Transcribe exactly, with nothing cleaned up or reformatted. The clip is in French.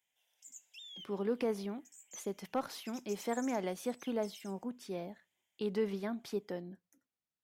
Pour l'occasion, cette portion est fermée à la circulation routière et devient piétonne.